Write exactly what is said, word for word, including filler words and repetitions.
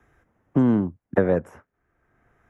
Hımm, evet.